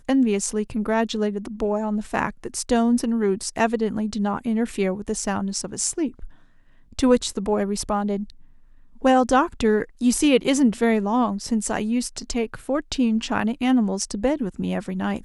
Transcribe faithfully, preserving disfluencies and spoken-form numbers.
enviously congratulated the boy on the fact that stones and roots evidently did not interfere with the soundness of his sleep. To which the boy responded, "Well, doctor, you see it isn't very long since I used to take fourteen china animals to bed with me every night.